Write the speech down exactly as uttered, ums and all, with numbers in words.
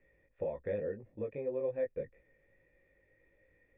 Falk entered, looking a little hectic.